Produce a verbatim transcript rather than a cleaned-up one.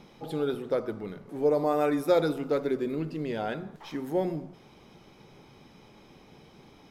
obținut rezultate bune. Vom analiza rezultatele din ultimii ani și vom